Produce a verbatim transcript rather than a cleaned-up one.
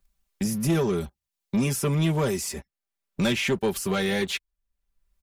«Сделаю, не сомневайся», — нащупав свои очки,